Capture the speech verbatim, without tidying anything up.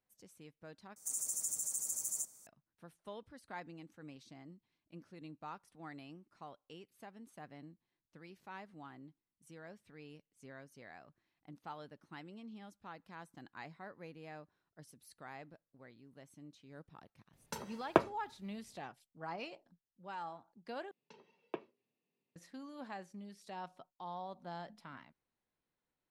to see if Botox. For full prescribing information, including boxed warning, call eight seven seven, three five one, zero three zero zero and follow the Climbing in Heels podcast on iHeartRadio or subscribe where you listen to your podcast. You like to watch new stuff, right? Well, go to Hulu has new stuff all the time.